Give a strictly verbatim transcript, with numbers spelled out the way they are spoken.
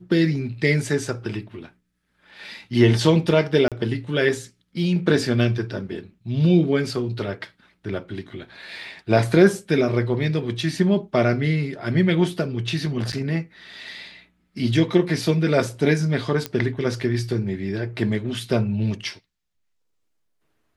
súper intensa esa película. Y el soundtrack de la película es impresionante también. Muy buen soundtrack de la película. Las tres te las recomiendo muchísimo. Para mí, a mí me gusta muchísimo el cine y yo creo que son de las tres mejores películas que he visto en mi vida, que me gustan mucho.